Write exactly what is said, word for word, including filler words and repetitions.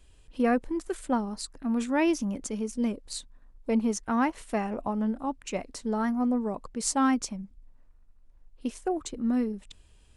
He opened the flask and was raising it to his lips, when his eye fell on an object lying on the rock beside him. He thought it moved.